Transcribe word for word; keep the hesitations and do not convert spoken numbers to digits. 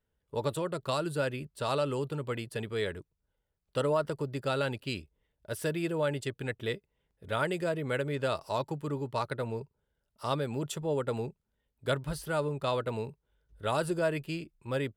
ఒకచోట కాలుజారి చాలా లోతునపడి చనిపోయాడు. తరువాత కొద్దికాలానికి అశరీరవాణి చెప్పినట్లే రాణిగారి మెడమీద ఆకుపురుగు పాకటమూ, ఆమె మూర్ఛపోవటమూ, గర్భస్రావం కావటమూ, రాజుగారికి మరి